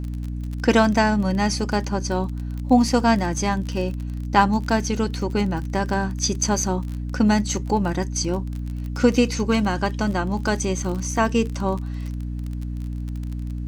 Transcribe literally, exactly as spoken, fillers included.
그런 다음 은하수가 터져 홍수가 나지 않게 나뭇가지로 둑을 막다가 지쳐서 그만 죽고 말았지요. 그 뒤 둑을 막았던 나뭇가지에서 싹이 터